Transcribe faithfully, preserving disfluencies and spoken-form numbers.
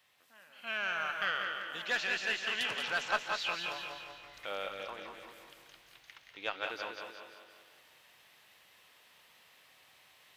Les gars, j'ai essayé de survivre, je la strate pour survivre. Euh, attends, ils ont... Les gars, regardez ça.